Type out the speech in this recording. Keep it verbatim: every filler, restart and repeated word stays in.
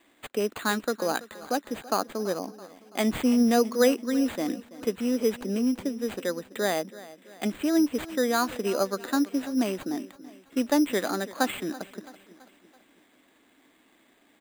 gave time for Gluck to collect his thoughts a little, and seeing no great reason to view his diminutive visitor with dread, and feeling his curiosity overcome his amazement, he ventured on a question of